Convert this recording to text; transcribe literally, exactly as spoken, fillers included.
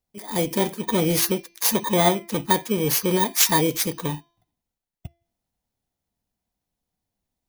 Aitortuko dizut txoko hau topatu duzula saritzeko.